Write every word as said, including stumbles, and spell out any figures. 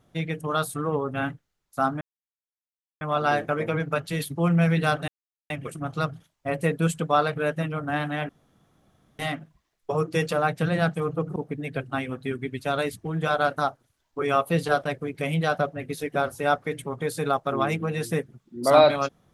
ठीक है थोड़ा स्लो हो जाए, सामने वाला है। कभी कभी बच्चे स्कूल में भी जाते हैं, कुछ मतलब ऐसे दुष्ट बालक रहते हैं जो नया नया हैं, बहुत तेज चालाक चले जाते हो, तो को कितनी कठिनाई होती होगी। बेचारा स्कूल जा रहा था, कोई ऑफिस जाता है, कोई कहीं जाता, अपने किसी कार से आपके छोटे से लापरवाही की वजह से बड़ा सामने वाले